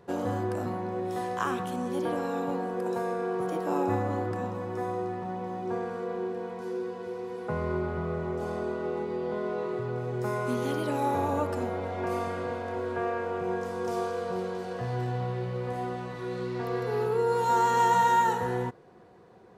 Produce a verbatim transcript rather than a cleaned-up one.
I can let it all go, let it all go. We let it all go.